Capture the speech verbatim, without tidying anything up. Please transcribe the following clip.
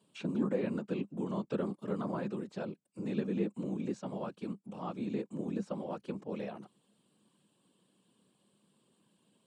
സംഖ്യയുടെ എണ്ണത്തിൽ ഗുണോത്തരം ഋണമായതൊഴിച്ചാൽ നിലവിലെ മൂല്യസമവാക്യം ഭാവിയിലെ മൂല്യസമവാക്യം പോലെയാണ്.